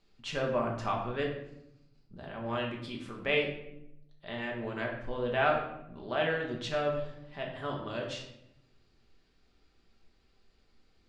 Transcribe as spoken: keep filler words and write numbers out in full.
chub on top of it that I wanted to keep for bait. And when I pulled it out, the lighter, the chub hadn't helped much.